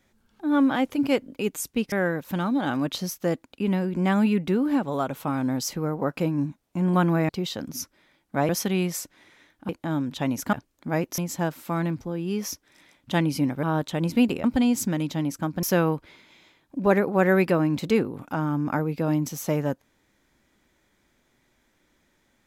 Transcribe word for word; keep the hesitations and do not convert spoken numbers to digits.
Um, I think it, it speaks to a phenomenon, which is that, you know, now you do have a lot of foreigners who are working in one-way institutions, right? Universities, um, Chinese companies, right? Chinese have foreign employees, Chinese universities, uh, Chinese media companies, many Chinese companies. So what are, what are we going to do? Um, are we going to say that